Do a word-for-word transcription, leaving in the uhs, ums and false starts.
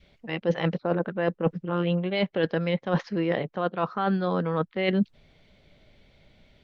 Había empe- empezado la carrera de profesorado de inglés, pero también estaba estudiando, estaba trabajando en un hotel.